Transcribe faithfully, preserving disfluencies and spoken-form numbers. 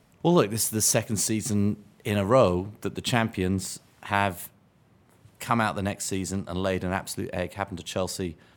Well, look, this is the second season in a row that the champions have come out the next season and laid an absolute egg. Happened to Chelsea